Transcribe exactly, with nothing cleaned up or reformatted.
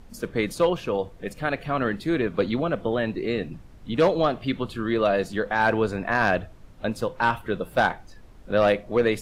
it's the paid social. It's kind of counterintuitive, but you want to blend in. You don't want people to realize your ad was an ad until after the fact. They're like, where they